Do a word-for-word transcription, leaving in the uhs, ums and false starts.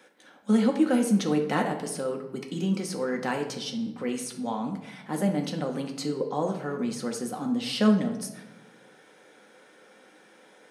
Well, I hope you guys enjoyed that episode with eating disorder dietitian Grace Wong. As I mentioned, I'll link to all of her resources on the show notes.